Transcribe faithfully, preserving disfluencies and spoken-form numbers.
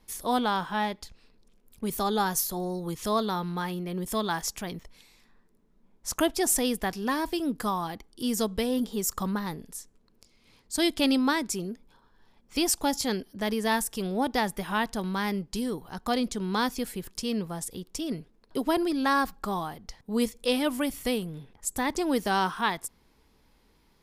with all our heart, with all our soul, with all our mind, and with all our strength. Scripture says that loving God is obeying his commands. So you can imagine this question that is asking, what does the heart of man do? According to Matthew fifteen verse eighteen. When we love God with everything, starting with our hearts,